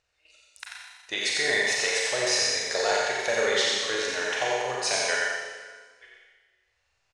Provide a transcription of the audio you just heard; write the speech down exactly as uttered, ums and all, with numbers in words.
The experience takes place in the Galactic Federation Prisoner Teleport Center.